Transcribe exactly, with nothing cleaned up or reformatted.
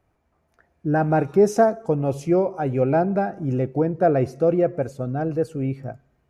La marquesa conoció a Yolanda y le cuenta la historia personal de su hija.